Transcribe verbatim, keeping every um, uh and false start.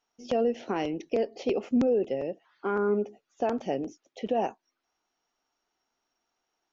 Eventually found guilty of murder and sentenced to death.